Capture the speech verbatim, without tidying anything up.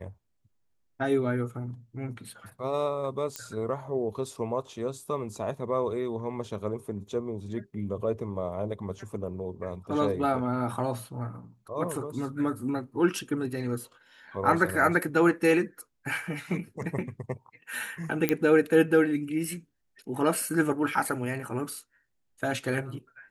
ايوه ايوه فاهم، ممكن صح. فبس راحوا خسروا ماتش يا اسطى، من ساعتها بقى وايه وهم شغالين في الشامبيونز ليج لغايه ما عينك ما تشوف الا النور بقى، انت خلاص شايف بقى، بقى. ما خلاص ما ما, اه تف- ما, بس. ما, ما تقولش كلمة تاني بس. خلاص عندك انا عندك اسف. الدوري الثالث. عندك الدوري الثالث، الدوري الانجليزي. وخلاص ليفربول حسمه يعني، خلاص مفيهاش كلام دي.